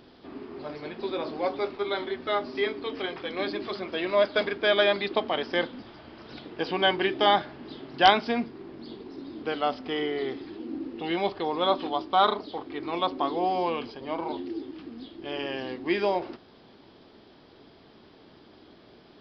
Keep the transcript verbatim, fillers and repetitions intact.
Los animalitos de la subasta. Esta es la hembrita ciento treinta y nueve, ciento sesenta y uno. Esta hembrita ya la hayan visto aparecer. Es una hembrita Jansen, de las que tuvimos que volver a subastar porque no las pagó el señor eh, Guido.